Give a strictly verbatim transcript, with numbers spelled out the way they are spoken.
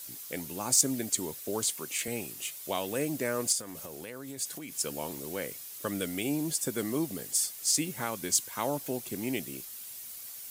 and blossomed into a force for change, while laying down some hilarious tweets along the way. From the memes to the movements, see how this powerful community